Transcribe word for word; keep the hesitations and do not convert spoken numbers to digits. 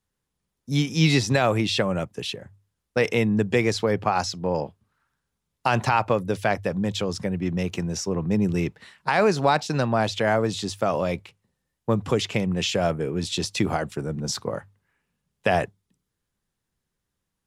you, you just know he's showing up this year, like in the biggest way possible. On top of the fact that Mitchell is going to be making this little mini leap. I was watching them last year. I always just felt like when push came to shove, it was just too hard for them to score. That